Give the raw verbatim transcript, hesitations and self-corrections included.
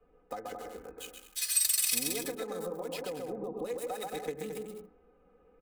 Так, так, так, дальше. Некоторым разработчикам в Google Play стали приходить